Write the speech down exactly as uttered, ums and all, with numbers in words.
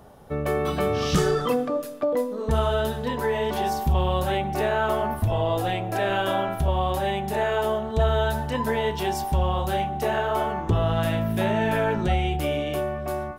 London Bridge is falling down, falling down, falling down. London Bridge is falling down, my fair lady.